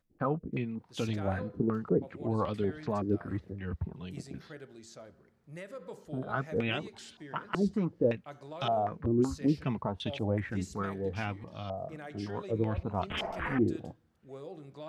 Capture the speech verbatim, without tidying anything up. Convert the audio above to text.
help in studying Latin to learn Greek or other Slavic or Eastern European languages? Is incredibly sobering. Never before I, have I, mean, we experienced I think that uh, when we, we come across situations where we'll have uh, an, an Orthodox school world and